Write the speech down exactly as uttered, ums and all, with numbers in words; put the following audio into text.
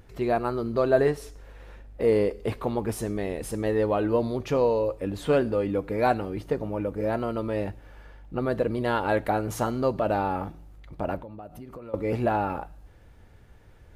estoy ganando en dólares, eh, es como que se me, se me devaluó mucho el sueldo y lo que gano, ¿viste? Como lo que gano no me, no me termina alcanzando para, para combatir con lo que es la,